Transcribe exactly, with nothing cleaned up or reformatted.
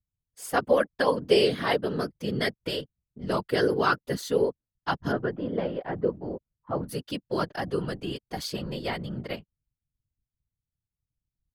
Support ꯇꯧꯗꯦ ꯍꯥꯏꯕꯃꯛꯇꯤ ꯅꯠꯇꯦ, local ꯋꯥꯛꯇꯁꯨ ꯑꯐꯕꯗꯤ ꯂꯩ ꯑꯗꯨꯕꯨ ꯍꯧꯖꯤꯛꯀꯤ ꯄꯣꯠ ꯑꯗꯨꯃꯗꯤ ꯇꯁꯦꯡꯅ ꯌꯥꯅꯤꯡꯗ꯭ꯔꯦ꯫